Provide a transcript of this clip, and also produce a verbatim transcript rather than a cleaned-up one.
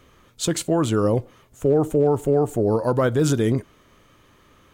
six four zero, four four four four or by visiting